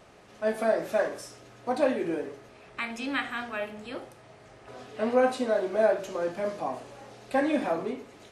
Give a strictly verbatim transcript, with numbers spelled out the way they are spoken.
I'm fine, thanks. What are you doing? I'm doing my homework, and you? I'm writing an email to my pen pal. Can you help me?